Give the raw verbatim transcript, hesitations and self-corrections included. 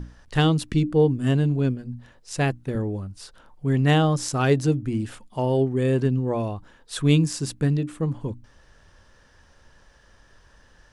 Townspeople, men and women, sat there once, where now sides of beef, all red and raw, swing suspended from hook.